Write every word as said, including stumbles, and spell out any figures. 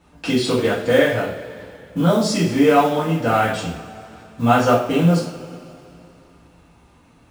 que sobre a terra não se vê a humanidade, mas apenas